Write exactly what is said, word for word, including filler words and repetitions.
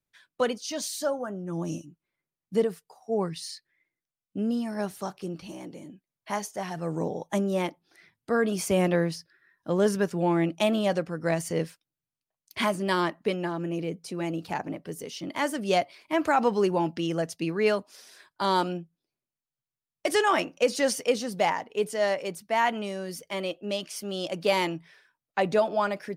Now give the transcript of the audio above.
But it's just so annoying that, of course, Neera fucking Tanden has to have a role. And yet Bernie Sanders, Elizabeth Warren, any other progressive has not been nominated to any cabinet position as of yet, and probably won't be, let's be real. Um, it's annoying. It's just, it's just bad. It's a, it's bad news. And it makes me, again, I don't want to